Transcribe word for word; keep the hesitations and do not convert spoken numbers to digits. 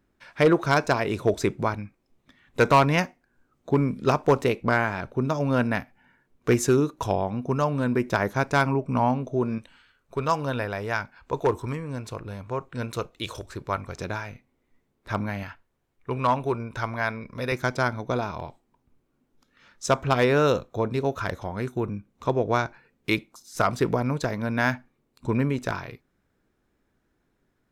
ให้ลูกค้าจ่ายอีกหกสิบวันแต่ตอนนี้คุณรับโปรเจกต์มาคุณต้องเอาเงินน่ะไปซื้อของคุณต้องเอาเงินไปจ่ายค่าจ้างลูกน้องคุณคุณต้องเอาเงินหลายๆอย่างปรากฏคุณไม่มีเงินสดเลยเพราะเงินสดอีกหกสิบวันกว่าจะได้ทำไงอ่ะลูกน้องคุณทำงานไม่ได้ค่าจ้างเขาก็ลาออกซัพพลายเออร์คนที่เขาขายของให้คุณเขาบอกว่าอีกสามสิบวันต้องจ่ายเงินนะคุณไม่มีจ่าย